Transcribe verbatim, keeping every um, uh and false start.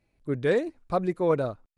Good day. Public order.